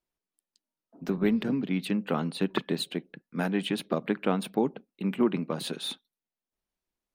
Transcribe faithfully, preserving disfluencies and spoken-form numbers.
The Windham Region Transit District manages public transport, including buses.